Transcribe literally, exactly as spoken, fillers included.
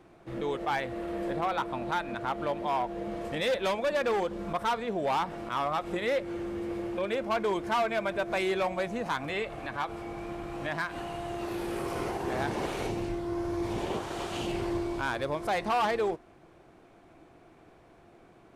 ดูดไปเป็นท่อหลักของท่านนะครับลมออกทีนี้ลมก็จะดูดมาเข้าที่หัวเอาครับทีนี้ตรงนี้พอดูดเข้าเนี่ยมันจะตีลงไปที่ถังนี้นะครับเนี่ยฮะเนี่ยฮะอ่าเดี๋ยวผมใส่ท่อให้ดู